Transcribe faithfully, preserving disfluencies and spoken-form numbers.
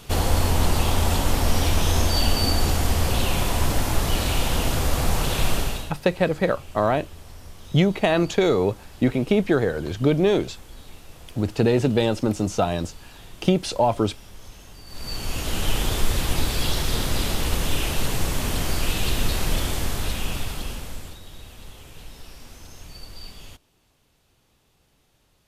A thick head of hair, all right? You can too. You can keep your hair. There's good news. With today's advancements in science, Keeps offers